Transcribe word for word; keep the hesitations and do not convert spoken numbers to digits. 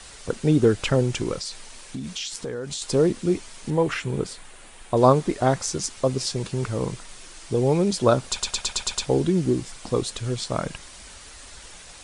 but neither turned to us. Each stared straightly motionless along the axis of the sinking cone, the woman's left holding Ruth close to her side.